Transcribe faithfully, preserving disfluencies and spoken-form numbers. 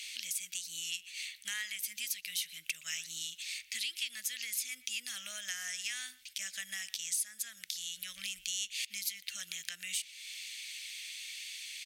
lesson the yin, nga lesson the Zokyonshukan Jogayin, Trinking as a lesson in Alola, Yang, Gaganaki, Sanzamki, Yoglindi, Nizu Tone Gamish.